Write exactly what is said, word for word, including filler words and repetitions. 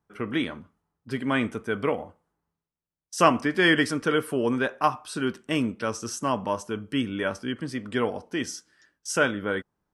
problem. Tycker man inte att det är bra. Samtidigt är ju liksom telefonen det absolut enklaste, snabbaste, billigaste. Det är i princip gratis säljverk